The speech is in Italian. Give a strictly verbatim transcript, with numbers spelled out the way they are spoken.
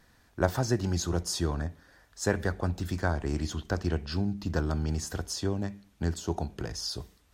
La fase di misurazione serve a quantificare i risultati raggiunti dall'amministrazione nel suo complesso.